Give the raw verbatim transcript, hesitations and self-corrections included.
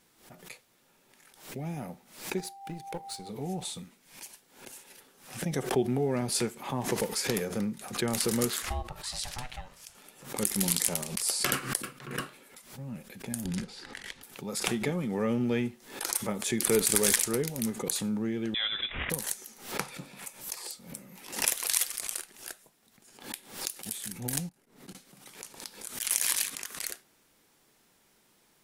Back. Wow, this, these boxes are awesome. I think I've pulled more out of half a box here than I do out of most Pokemon cards. Right, again, but let's keep going. We're only about two thirds of the way through and we've got some really, really good stuff. So, let's pull some more.